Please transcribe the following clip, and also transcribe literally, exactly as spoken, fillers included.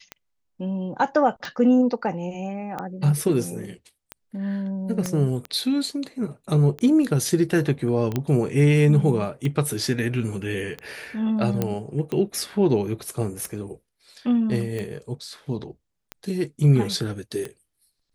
うん、あとは確認とかね、ありあ、ますそうですね。ね。うん、うん、なんかその中心的な、あの意味が知りたいときは僕も エーエー の方が一発で知れるので、うん、あの、僕オックスフォードをよく使うんですけど、うん。えー、オックスフォードで意味をはい。調べて、